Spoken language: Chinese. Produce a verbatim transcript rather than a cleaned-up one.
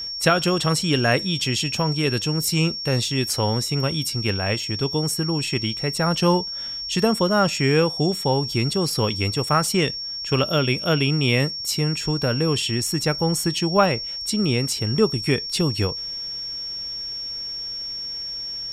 加州长期以来一直是创业的中心，但是从新冠疫情以来，许多公司陆续离开加州。史丹佛大学胡佛研究所研究发现，除了二零二零年迁出的六十四家公司之外，今年前六个月就有